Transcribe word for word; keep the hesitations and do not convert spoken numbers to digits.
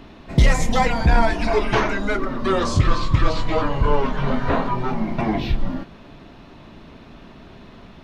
Yes, right now you are looking at the best. Yes, yes, right now you are looking at the best.